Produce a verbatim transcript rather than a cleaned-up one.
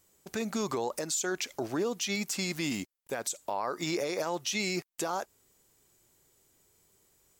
Open Google and search RealG T V. That's R E A L G dot